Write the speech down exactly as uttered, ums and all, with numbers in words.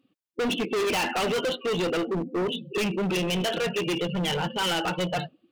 constituirà causa d'exclusió del concurs l'incompliment dels requisits assenyalats en la base